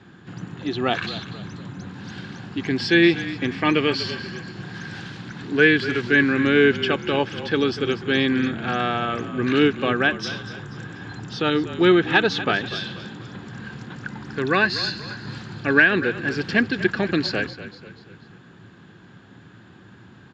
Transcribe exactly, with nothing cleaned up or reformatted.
is wrecked. You can see in front of us leaves that have been removed, chopped off, tillers that have been uh, removed by rats. So where we've had a space, the rice around it has attempted to compensate.